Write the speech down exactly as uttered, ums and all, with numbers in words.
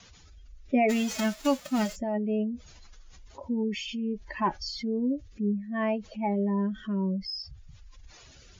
There is a food court selling kushikatsu behind Kayla's house.